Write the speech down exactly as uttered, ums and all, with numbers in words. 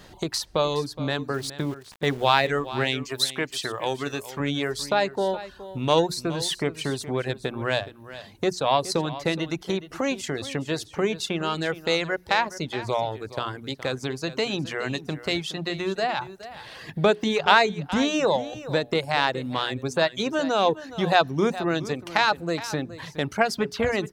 expose members to a wider range of Scripture. Over the three-year cycle, most of the Scriptures would have been read. It's also intended to keep preachers from just preaching on their favorite passages all the time, because there's a danger and a temptation to do that. But the ideal that they had in mind was that even though you have Lutherans and Catholics and, and Presbyterians,